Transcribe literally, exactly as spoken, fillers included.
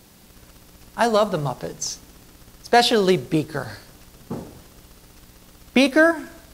I love the Muppets, especially Beaker. Beaker